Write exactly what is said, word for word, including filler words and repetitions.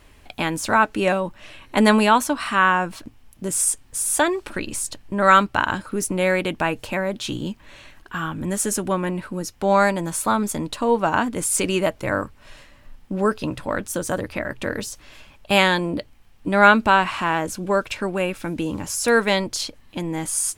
and Serapio. And then we also have this sun priest, Narampa, who's narrated by Kara G. Um, and this is a woman who was born in the slums in Tova, this city that they're working towards, those other characters. And Narampa has worked her way from being a servant in this